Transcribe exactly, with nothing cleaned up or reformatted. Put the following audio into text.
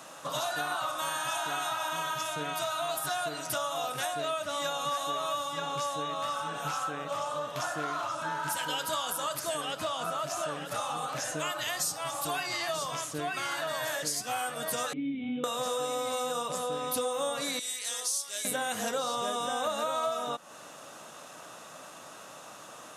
من عشقم تویی من عشقم تویی تویی عشق زهرا